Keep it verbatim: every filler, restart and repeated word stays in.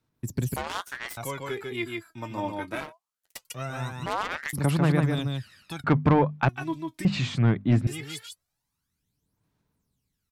Сколько их много, да? Скажу, наверное, только про одну тысячную из них.